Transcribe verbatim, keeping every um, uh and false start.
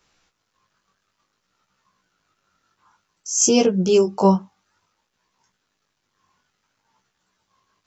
sir билко